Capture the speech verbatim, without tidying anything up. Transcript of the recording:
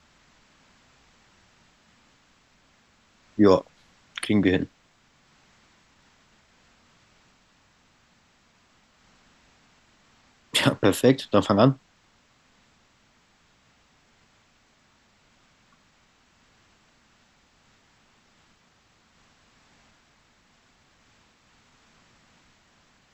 Ja, kriegen wir hin. Ja, perfekt. Dann fang an.